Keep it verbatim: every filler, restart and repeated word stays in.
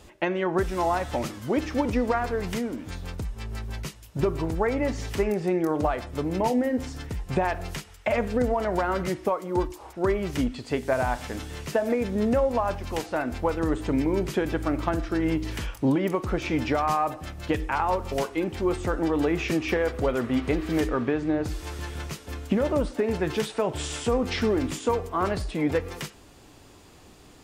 and the original iPhone. Which would you rather use? The greatest things in your life, the moments that everyone around you thought you were crazy to take that action, that made no logical sense, whether it was to move to a different country, leave a cushy job, get out or into a certain relationship, whether it be intimate or business. You know those things that just felt so true and so honest to you that